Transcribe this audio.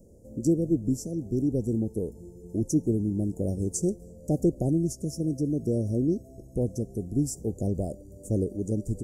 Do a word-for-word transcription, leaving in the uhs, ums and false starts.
যেভাবে বিশাল বেড়িবাঁধের মতো উঁচু করে নির্মাণ করা হয়েছে তাতে পানি নিষ্কাশনের জন্য দেওয়া হয়নি পর্যাপ্ত ব্রিজ ও কালভার্ট, ফলে উজান থেকে